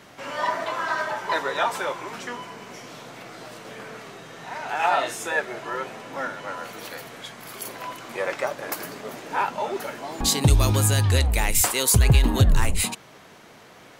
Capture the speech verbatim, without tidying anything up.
Hey, bro, y'all sell Blue Chew? I had seven, bro. Word, word, word. Yeah, they got that. How old are you? She knew I was a good guy, still slinging wood. I